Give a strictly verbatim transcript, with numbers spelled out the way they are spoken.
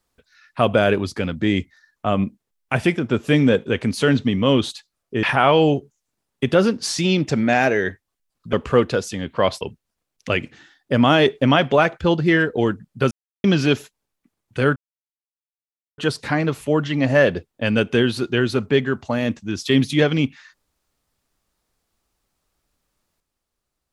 how bad it was going to be. Um, I think that the thing that, that concerns me most is how it doesn't seem to matter they're protesting across the, like, am I, am I black pilled here, or does it seem as if they're just kind of forging ahead and that there's, there's a bigger plan to this? James, do you have any